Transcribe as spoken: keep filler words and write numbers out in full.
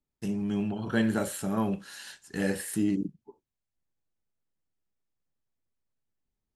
tem uma organização, é, se